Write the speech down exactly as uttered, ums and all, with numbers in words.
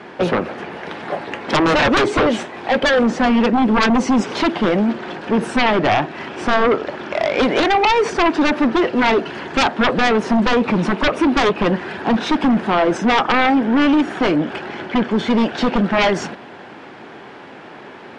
So this is, again, saying at midwine, this is chicken with cider. So it, in a way started off a bit like that pot there with some bacon. So I've got some bacon and chicken thighs. Now I really think people should eat chicken thighs